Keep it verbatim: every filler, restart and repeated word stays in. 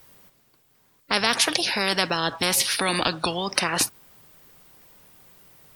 I've actually heard about this from a Goalcast